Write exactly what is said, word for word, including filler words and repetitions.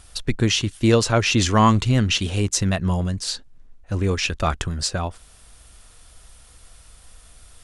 It's because she feels how she's wronged him. She hates him at moments, Alyosha thought to himself.